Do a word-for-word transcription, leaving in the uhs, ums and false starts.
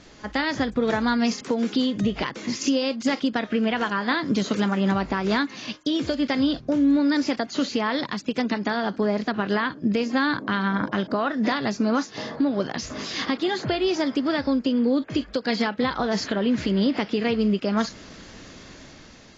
El programa més punky d'I C A T. Si ets aquí per primera vegada, jo sóc la Mariona Batalla i tot i tenir un munt d'ansietat social, estic encantada de poder-te parlar des del cor de les meves mogudes. Aquí no esperis el tipus de contingut tiktokejable o d'escroll infinit, aquí reivindiquem els